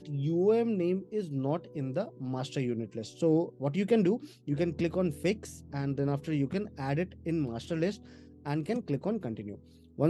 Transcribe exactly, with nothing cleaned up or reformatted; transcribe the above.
U O M name is not in the master unit list. So what you can do, you can click on fix, and then after you can add it in master list and can click on continue. Once